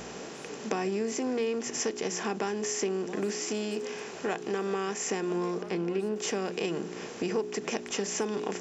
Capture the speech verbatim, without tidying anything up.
by using names such as Harbans Singh, Lucy Ratnammah Samuel, and Ling Cher Eng. We hope to capture some of